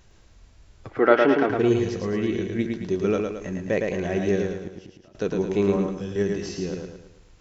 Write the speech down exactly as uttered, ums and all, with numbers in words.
A production company has already agreed to develop and back an idea which it started working on earlier this year.